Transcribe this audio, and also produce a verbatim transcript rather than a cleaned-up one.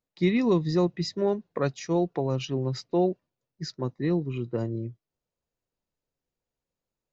Кириллов взял письмо, прочел, положил на стол и смотрел в ожидании.